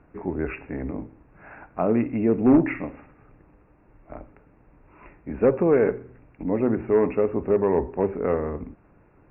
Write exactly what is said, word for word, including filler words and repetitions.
vještinu, ali i odlučnost. I zato je, možda bi se u ovom času trebalo